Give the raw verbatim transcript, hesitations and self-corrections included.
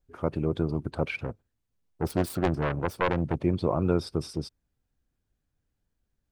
gerade die Leute so getoucht hat. Was willst du denn sagen? Was war denn bei dem so anders, dass das